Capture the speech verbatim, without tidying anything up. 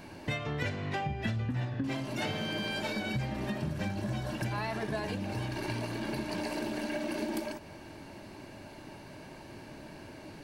Hi, everybody.